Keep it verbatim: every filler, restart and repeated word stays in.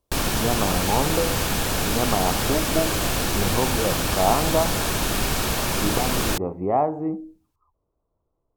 nyama ya ng'ombe, nyama ya kuku, mihogo ya kukaanga, vibanzi vya viazi,